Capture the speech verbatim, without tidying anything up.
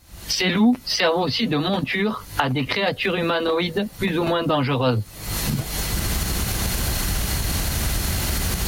Ces loups servent aussi de monture à des créatures humanoïdes plus ou moins dangereuses.